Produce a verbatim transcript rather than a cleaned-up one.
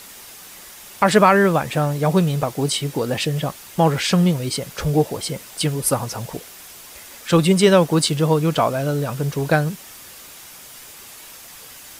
二十八日晚上，杨惠敏把国旗裹在身上，冒着生命危险冲过火线，进入四行仓库。守军接到国旗之后，就找来了两根竹竿，